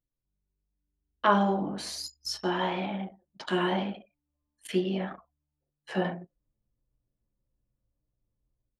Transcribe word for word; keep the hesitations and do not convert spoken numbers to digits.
Aus. zwei, drei, vier, fünf.